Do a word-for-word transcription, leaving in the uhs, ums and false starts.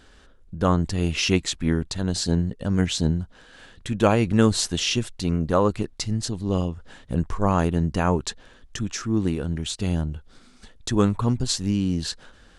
Dante, Shakespeare, Tennyson, Emerson, to diagnose the shifting, delicate tints of love and pride and doubt, to truly understand. To encompass these,